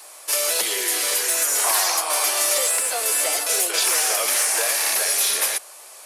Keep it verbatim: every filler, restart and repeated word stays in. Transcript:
The Sunset Nation. The Sunset Nation.